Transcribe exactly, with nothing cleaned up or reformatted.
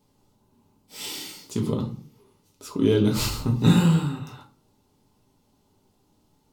Типа, схуяли.